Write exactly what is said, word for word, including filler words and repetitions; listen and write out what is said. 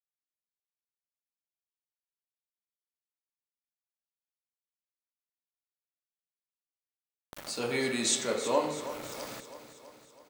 So here it is strapped on.